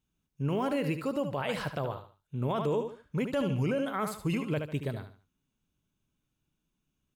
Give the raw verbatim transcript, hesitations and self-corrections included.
ᱱᱚᱣᱟ ᱨᱮ ᱨᱤᱠᱟᱹ ᱫᱚ ᱵᱟᱭ ᱦᱟᱛᱟᱣᱟ᱾ ᱱᱚᱣᱟ ᱫᱚ ᱢᱤᱫᱴᱟᱝ ᱢᱩᱞᱟᱱ ᱟᱸᱥ ᱦᱩᱭᱩᱜ ᱞᱟᱹᱠᱛᱤ ᱠᱟᱱᱟ᱾